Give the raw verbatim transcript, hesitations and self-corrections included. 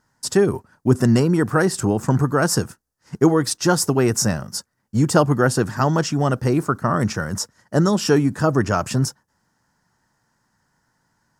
too, with the Name Your Price tool from Progressive. It works just the way it sounds. You tell Progressive how much you want to pay for car insurance, and they'll show you coverage options